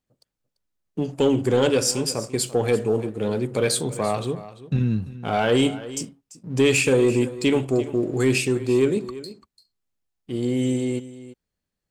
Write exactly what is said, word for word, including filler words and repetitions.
um pão grande assim, sabe? Que esse pão redondo grande, parece um vaso. Hum. Aí t- deixa ele, tira um pouco o recheio dele e